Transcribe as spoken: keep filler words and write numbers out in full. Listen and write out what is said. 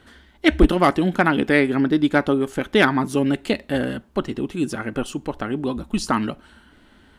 E poi trovate un canale Telegram dedicato alle offerte Amazon che eh, potete utilizzare per supportare il blog acquistando